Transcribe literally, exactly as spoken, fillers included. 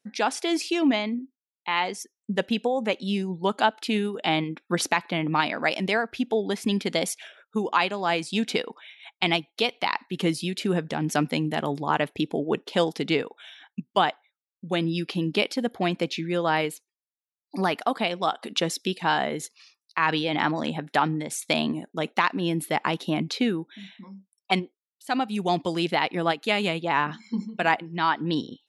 just as human as the people that you look up to and respect and admire, right? And there are people listening to this who idolize U two. And I get that because U two have done something that a lot of people would kill to do. But when you can get to the point that you realize, like, okay, look, just because Abby and Emily have done this thing, like that means that I can too. Mm-hmm. And some of you won't believe that. You're like, yeah, yeah, yeah, but I, not me.